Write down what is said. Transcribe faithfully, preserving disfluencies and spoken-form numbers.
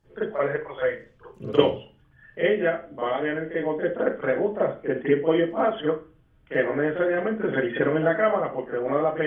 ¿Cuál es el procedimiento? Dos, ella va a tener que contestar preguntas del tiempo y espacio que no necesariamente se le hicieron en la Cámara, porque una de las